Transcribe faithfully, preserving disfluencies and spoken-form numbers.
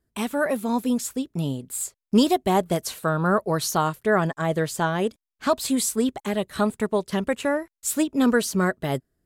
Ever-evolving sleep needs. Need a bed that's firmer or softer on either side? Helps you sleep at a comfortable temperature? Sleep Number Smart Bed